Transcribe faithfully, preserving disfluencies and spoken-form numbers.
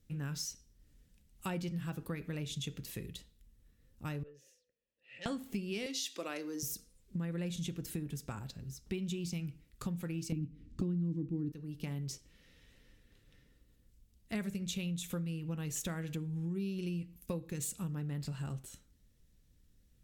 that, I didn't have a great relationship with food. I was healthy-ish, but I was my relationship with food was bad. I was binge eating, comfort eating, going overboard at the weekend. Everything changed for me when I started to really focus on my mental health.